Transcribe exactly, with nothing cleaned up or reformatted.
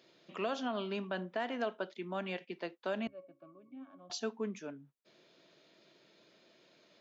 Inclòs en l'Inventari del Patrimoni Arquitectònic de Catalunya en el seu conjunt.